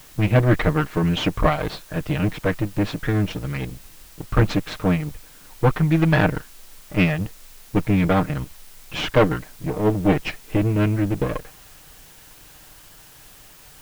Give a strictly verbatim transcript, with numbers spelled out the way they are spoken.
We had recovered from his surprise at the unexpected disappearance of the maiden. The prince exclaimed, "What can be the matter?" and, looking about him, discovered the old witch hidden under the bed.